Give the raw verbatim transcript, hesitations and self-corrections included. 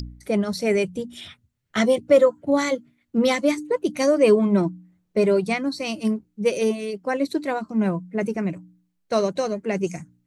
que no sé de ti. A ver, pero ¿cuál? Me habías platicado de uno, pero ya no sé en, de, eh, ¿cuál es tu trabajo nuevo? Platícamelo. Todo, todo, plática.